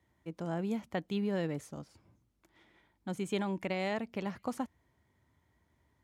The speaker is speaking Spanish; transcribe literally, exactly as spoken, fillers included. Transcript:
que todavía está tibio de besos. Nos hicieron creer que las cosas